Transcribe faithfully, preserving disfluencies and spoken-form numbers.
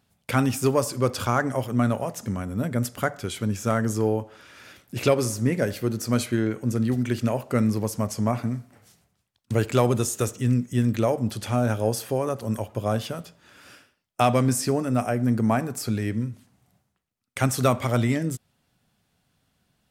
kann ich sowas übertragen auch in meine Ortsgemeinde, ne? Ganz praktisch, wenn ich sage so, ich glaube, es ist mega. Ich würde zum Beispiel unseren Jugendlichen auch gönnen, sowas mal zu machen, weil ich glaube, dass das ihren, ihren Glauben total herausfordert und auch bereichert. Aber Mission in der eigenen Gemeinde zu leben, kannst du da Parallelen